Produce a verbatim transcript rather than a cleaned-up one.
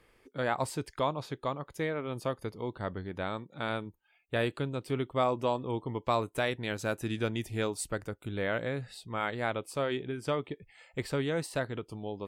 uh, ja, als het kan, als je kan acteren, dan zou ik dat ook hebben gedaan. En ja, je kunt natuurlijk wel dan ook een bepaalde tijd neerzetten die dan niet heel spectaculair is. Maar ja, dat zou je, dat zou ik, ik zou juist zeggen dat de Mol dat